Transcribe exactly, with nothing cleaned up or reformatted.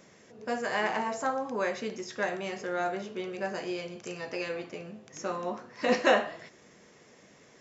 cause I I have someone who actually describe me as a rubbish bin because I eat anything I take everything so